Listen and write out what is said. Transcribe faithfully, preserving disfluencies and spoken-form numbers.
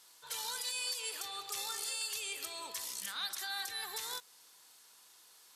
多年以后，多年以后，那看火。